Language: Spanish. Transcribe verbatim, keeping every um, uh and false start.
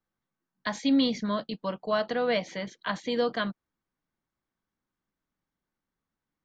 Asimismo y por cuatro veces ha sido campeón